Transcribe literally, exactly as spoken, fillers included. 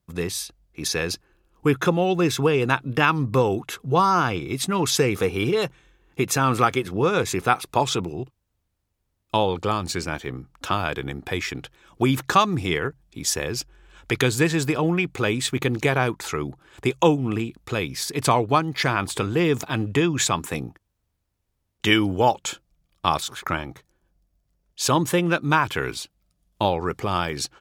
of this, he says. We've come all this way in that damn boat. Why? It's no safer here. It sounds like it's worse, if that's possible. Ol glances at him, tired and impatient. We've come here, he says, because this is the only place we can get out through. The only place. It's our one chance to live and do something. Do what? Asks Crank. Something that matters, Ol replies,